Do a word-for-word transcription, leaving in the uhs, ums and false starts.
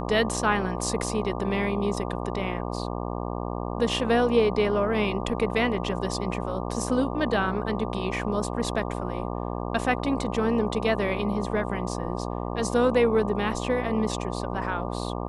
Dead silence succeeded the merry music of the dance. The Chevalier de Lorraine took advantage of this interval to salute Madame and De Guiche most respectfully, affecting to join them together in his reverences, as though they were the master and mistress of the house.